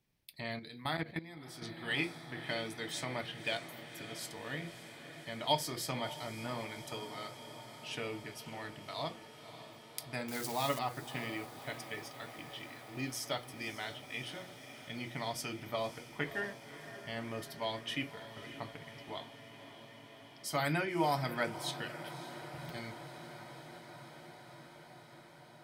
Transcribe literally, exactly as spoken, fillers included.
And in my opinion, this is great because there's so much depth to the story and also so much unknown until the show gets more developed. Then there's a lot of opportunity with the text-based R P G. It leaves stuff to the imagination, and you can also develop it quicker and, most of all, cheaper for the company as well. So I know you all have read the script, and